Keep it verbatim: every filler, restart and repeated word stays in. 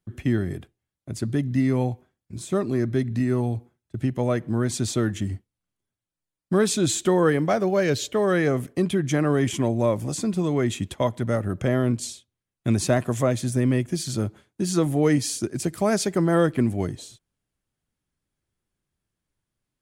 period. That's a big deal, and certainly a big deal to people like Marissa Sergi. Marissa's story, and by the way, a story of intergenerational love. Listen to the way she talked about her parents and the sacrifices they make. This is a this is a voice, it's a classic American voice.